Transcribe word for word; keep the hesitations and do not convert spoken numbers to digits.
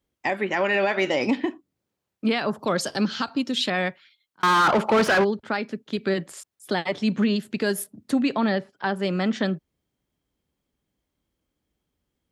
everything. I want to know everything. Yeah, of course. I'm happy to share. Uh, of course, I will try to keep it slightly brief because, to be honest, as I mentioned,